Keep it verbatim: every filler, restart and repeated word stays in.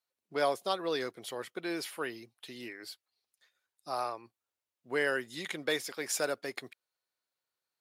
well, it's not really open source, but it is free to use, um, where you can basically set up a computer